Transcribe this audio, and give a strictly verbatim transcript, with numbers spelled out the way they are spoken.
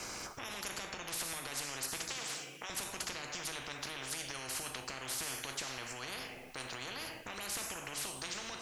Am încărcat produsul în magazinul respectiv, am făcut creativele pentru el, video, foto, carusel, tot ce am nevoie pentru ele, am lansat produsul, deci nu mă